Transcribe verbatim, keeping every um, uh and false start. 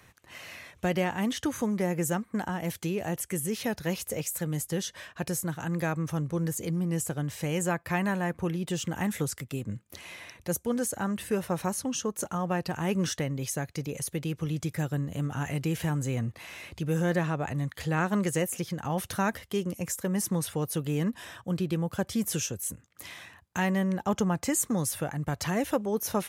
Bei der Einstufung der gesamten AfD als gesichert rechtsextremistisch hat es nach Angaben von Bundesinnenministerin Faeser keinerlei politischen Einfluss gegeben. Das Bundesamt für Verfassungsschutz arbeite eigenständig, sagte die S P D-Politikerin im A R D-Fernsehen. Die Behörde habe einen klaren gesetzlichen Auftrag, gegen Extremismus vorzugehen und die Demokratie zu schützen. Einen Automatismus für ein Parteiverbotsverfahren